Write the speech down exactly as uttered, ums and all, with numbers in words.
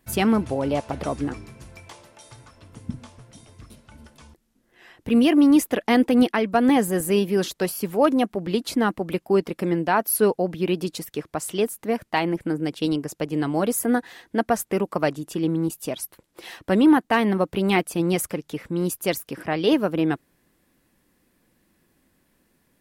темы более подробно. Премьер-министр Энтони Альбанезе заявил, что сегодня публично опубликует рекомендацию об юридических последствиях тайных назначений господина Моррисона на посты руководителей министерств. Помимо тайного принятия нескольких министерских ролей во время